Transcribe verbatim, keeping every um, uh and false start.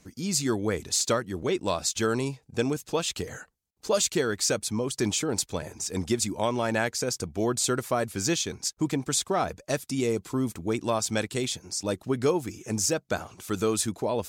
for easier way to start your weight loss journey than with PlushCare. PlushCare accepts most insurance plans and gives you online access to board-certified physicians who can prescribe F D A-approved weight loss medications like Wegovy and Zepbound for those who qualify.